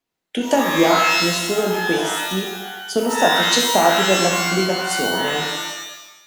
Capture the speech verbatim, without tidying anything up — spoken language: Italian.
Tuttavia, nessuno di questi sono stati accettati per la pubblicazione.